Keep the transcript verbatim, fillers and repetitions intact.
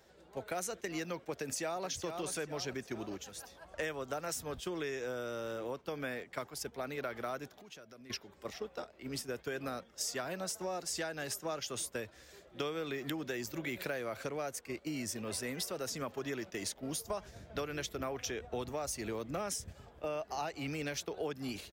pokazatelj jednog potencijala što to sve može biti u budućnosti. Evo, danas smo čuli e, o tome kako se planira graditi kuća drniškog pršuta i mislim da je to jedna sjajna stvar. Sjajna je stvar što ste doveli ljude iz drugih krajeva Hrvatske i iz inozemstva, da s njima podijelite iskustva, da oni nešto nauče od vas ili od nas, e, a i mi nešto od njih.